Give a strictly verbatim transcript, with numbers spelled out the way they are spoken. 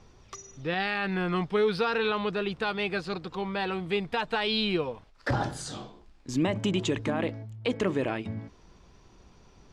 Dan, non puoi usare la modalità Megazord con me, l'ho inventata io. Cazzo. Smetti di cercare e troverai.